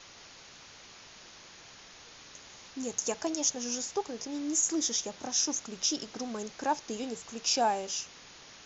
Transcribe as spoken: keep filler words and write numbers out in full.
нет я конечно же жесток но ты меня не слышишь я прошу включи игру minecraft ты ее не включаешь